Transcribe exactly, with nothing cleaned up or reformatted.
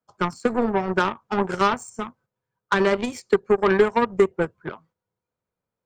un second mandat en grâce à la Liste pour l'Europe des peuples.